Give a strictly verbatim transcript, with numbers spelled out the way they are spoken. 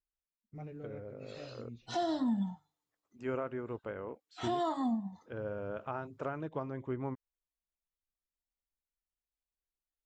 Ma nell'orario di Italia eh, dici? di orario europeo, sì, eh, ah, tranne quando in quei momenti